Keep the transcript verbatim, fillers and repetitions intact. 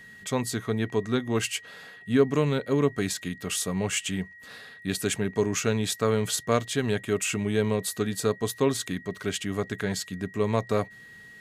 walczących o niepodległość i obronę europejskiej tożsamości. Jesteśmy poruszeni stałym wsparciem, jakie otrzymujemy od Stolicy Apostolskiej, podkreślił watykański dyplomata.